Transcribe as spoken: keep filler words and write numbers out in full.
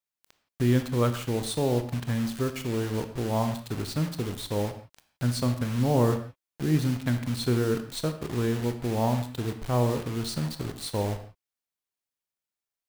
The intellectual soul contains virtually what belongs to the sensitive soul, and something more. Reason can consider separately what belongs to the power of the sensitive soul.